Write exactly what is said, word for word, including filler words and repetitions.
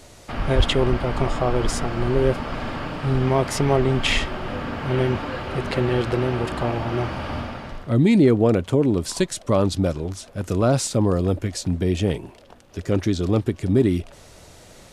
Վերջի օլիմպիական խաղերը սահմանելու եւ մաքսիմալ ինչ անեմ պետք է ներդնեմ, որ կարողանամ. Armenia won a total of six bronze medals at the last Summer Olympics in Beijing. The country's Olympic Committee